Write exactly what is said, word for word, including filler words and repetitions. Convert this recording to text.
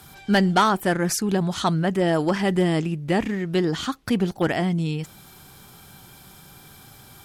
من بعث الرسول محمد وهدى للدرب الحق بالقرآن